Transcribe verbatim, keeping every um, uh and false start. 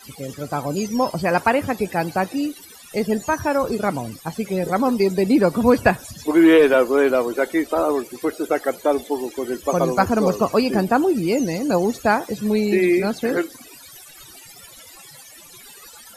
Porque el protagonismo, o sea, la pareja que canta aquí es el pájaro y Ramón. Así que, Ramón, bienvenido, ¿cómo estás? Muy bien, Almudena, pues aquí estábamos dispuestos a cantar un poco con el pájaro. Con el pájaro moscón. Oye, sí. Canta muy bien, ¿eh? Me gusta, es muy, sí, no sé... El...